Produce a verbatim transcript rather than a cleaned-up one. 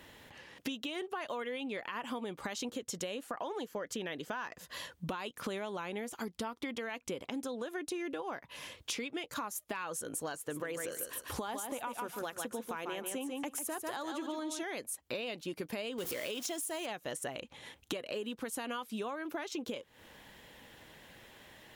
Begin by ordering your at-home impression kit today for only fourteen ninety-five dollars. Byte Clear aligners are doctor-directed and delivered to your door. Treatment costs thousands less than braces. braces. Plus, Plus they, they offer, offer flexible, flexible financing, financing accept eligible, eligible insurance, and you can pay with your H S A F S A. Get eighty percent off your impression kit.